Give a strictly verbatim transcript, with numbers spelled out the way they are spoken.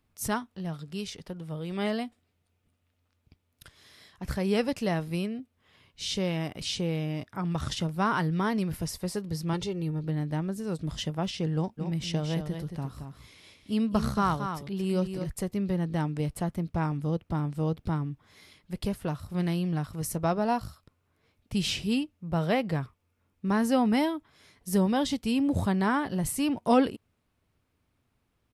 רוצה להרגיש את הדברים האלה. את חייבת להבין ש, שהמחשבה על מה אני מפספסת בזמן שאני עם הבן אדם הזה, זאת מחשבה שלא לא משרתת, משרתת אותך. אותך. אם בחרת להיות, להיות, לצאת עם בן אדם, ויצאתם פעם ועוד פעם ועוד פעם, וכיף לך ונעים לך וסבבה לך, תשהי ברגע. מה זה אומר? זה אומר שתהיי מוכנה לשים all